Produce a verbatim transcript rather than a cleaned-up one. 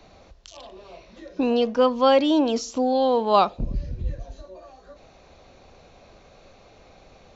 Не говори ни слова.